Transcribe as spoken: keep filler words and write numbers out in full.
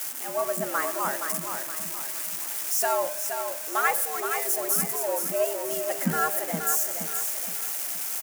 and what was in my heart. So, so my four years in school gave me the confidence